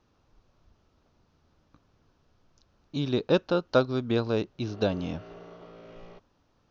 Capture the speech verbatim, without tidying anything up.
Или это также белое издание?